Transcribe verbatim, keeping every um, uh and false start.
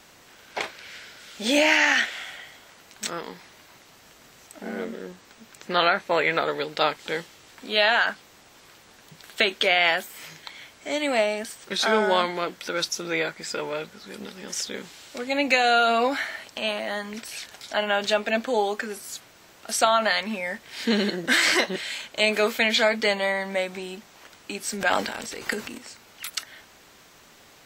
Yeah. Oh. Um, it's not our fault you're not a real doctor. Yeah. Fake ass. Anyways. We should go um, warm up the rest of the yakisoba because we have nothing else to do. We're gonna go and, I don't know, jump in a pool because it's a sauna in here. And go finish our dinner and maybe eat some Valentine's Day cookies.